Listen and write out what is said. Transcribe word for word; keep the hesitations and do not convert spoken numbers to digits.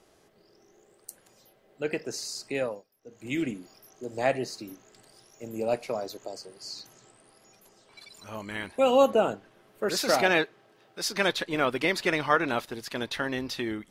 Look at the skill, the beauty, the majesty in the electrolyzer puzzles. Oh man! Well, well done. First this try. is gonna, this is gonna, you know, the game's getting hard enough that it's gonna turn into